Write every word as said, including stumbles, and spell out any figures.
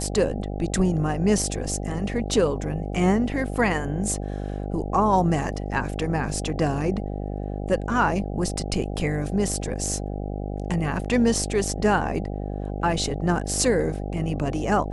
stood between my mistress and her children and her friends, who all met after master died, that I was to take care of mistress, and after mistress died, I should not serve anybody else.